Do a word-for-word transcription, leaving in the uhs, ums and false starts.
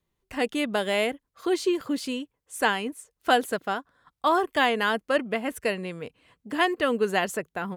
تھکے بغیر خوشی خوشی سائنس، فلسفہ اور کائنات پر بحث کرنے میں گھنٹوں گزار سکتا ہوں۔